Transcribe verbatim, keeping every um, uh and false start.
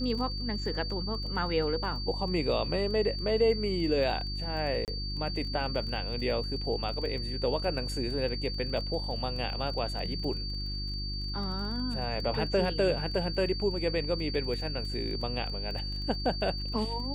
มีพวกหนังสือการ์ตูนพวก Marvel หรือเปล่าพวกคอมิกเหรอไม่ไม่ได้ไม่ได้มีเลยอ่ะใช่มาติดตามแบบหนังอย่างเดียวคือโผล่มาก็เป็น เอ็ม ซี ยู แต่ว่ากันหนังสือส่วนใหญ่จะเก็บเป็นแบบพวกของมังงะมากกว่าสายญี่ปุ่นอ๋อใช่แบบ Hunter Hunter Hunter Hunter ที่พูดเมื่อกี้เป็นก็มีเป็นเวอร์ชันหนังสือมังงะเหมือนกันนะโอ้